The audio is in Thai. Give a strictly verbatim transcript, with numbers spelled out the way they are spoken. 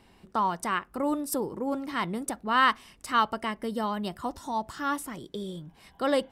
ต่อจากรุ่นสู่รุ่นค่ะเนื่องจากว่าชาวปากาเกยอเนี่ยเขาทอผ้าใส่เองก็เลย